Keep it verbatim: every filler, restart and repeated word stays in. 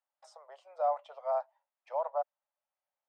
бэлэн зааварчилгаа жор